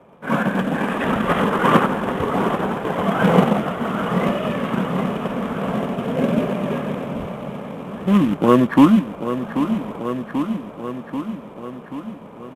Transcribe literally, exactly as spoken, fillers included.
Hmm, I'm a tree, I'm a tree, I'm a tree, I'm a tree, I'm a tree.